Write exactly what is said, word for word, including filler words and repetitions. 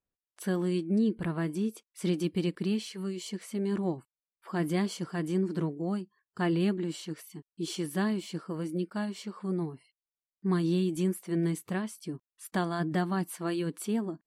Целые дни проводить среди перекрещивающихся миров, входящих один в другой, колеблющихся, исчезающих и возникающих вновь. Моей единственной страстью стало отдавать свое тело